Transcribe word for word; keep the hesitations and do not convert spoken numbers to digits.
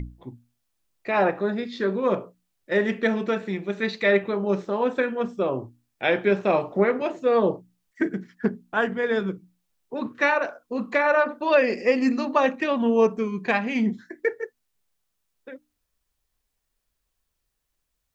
Cara, quando a gente chegou, ele perguntou assim: vocês querem com emoção ou sem emoção? Aí o pessoal, com emoção. Aí, beleza. O cara, o cara foi, ele não bateu no outro carrinho.